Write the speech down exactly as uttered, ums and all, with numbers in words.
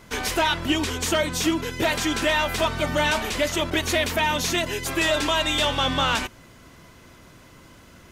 Stop you, search you, pat you down, fuck around. Guess your bitch ain't found shit, still money on my mind.